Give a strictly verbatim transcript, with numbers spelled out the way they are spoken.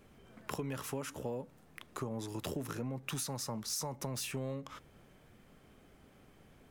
Première fois, je crois, qu'on se retrouve vraiment tous ensemble, sans tension.